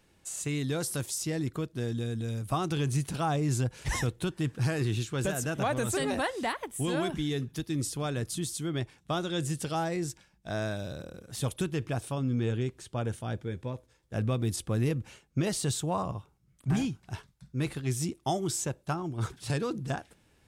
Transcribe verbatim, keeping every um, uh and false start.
C'est là, c'est officiel. Écoute, le, le, le vendredi treize, sur toutes les... J'ai choisi la date. Ouais, c'est une bonne date, ça. Oui, oui, puis il y a une, toute une histoire là-dessus, si tu veux. Mais vendredi treize, euh, sur toutes les plateformes numériques, Spotify, peu importe, l'album est disponible. Mais ce soir, oui, hein, mercredi onze septembre, c'est l'autre date.